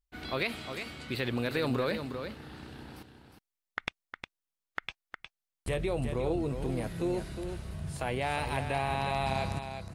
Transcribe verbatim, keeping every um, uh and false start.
Oke, oke, bisa dimengerti Om Bro ya? Om Bro ya? Jadi Om Bro, untungnya tuh saya ada